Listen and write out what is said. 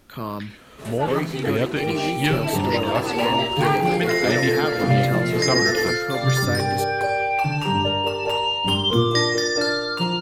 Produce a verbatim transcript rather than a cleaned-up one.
com. More, or you can go to any retail store and they have retail stores from Cobra Side.